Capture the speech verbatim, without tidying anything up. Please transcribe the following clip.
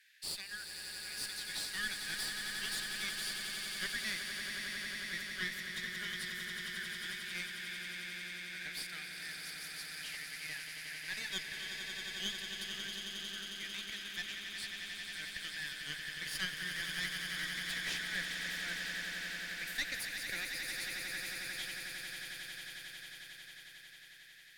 summer, since we started this, this keeps every day. We've prayed for two thousand four hundred ninety-eight that have stopped in since this ministry began. Many of them multiple times for unique individuals have come in. We said we were going to make it too short, but we think it's because